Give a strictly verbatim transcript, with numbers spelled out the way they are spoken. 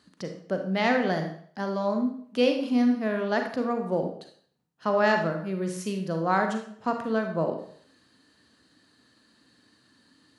but Maryland alone gave him her electoral vote. However, he received a large popular vote.